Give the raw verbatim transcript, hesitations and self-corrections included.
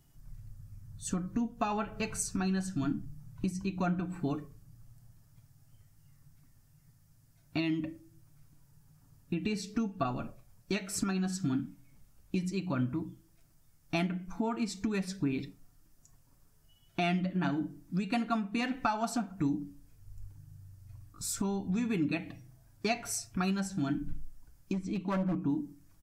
So two power x minus one is equal to four, and it is two power x minus one is equal to, and four is two square. And now we can compare powers of two. So we will get x minus one is equal to two,